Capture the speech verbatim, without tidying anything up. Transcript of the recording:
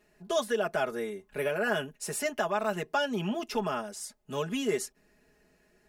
dos de la tarde. Regalarán sesenta barras de pan y mucho más. No olvides,